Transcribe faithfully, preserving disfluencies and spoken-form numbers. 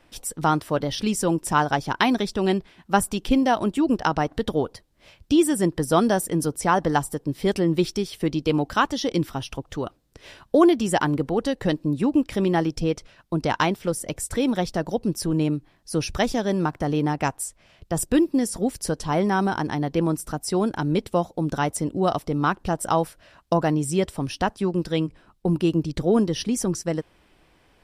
Rechts warnt vor der Schließung zahlreicher Einrichtungen, was die Kinder- und Jugendarbeit bedroht. Diese sind besonders in sozial belasteten Vierteln wichtig für die demokratische Infrastruktur. Ohne diese Angebote könnten Jugendkriminalität und der Einfluss extrem rechter Gruppen zunehmen, so Sprecherin Magdalena Gatz. Das Bündnis ruft zur Teilnahme an einer Demonstration am Mittwoch um dreizehn Uhr auf dem Marktplatz auf, organisiert vom Stadtjugendring, um gegen die drohende Schließungswelle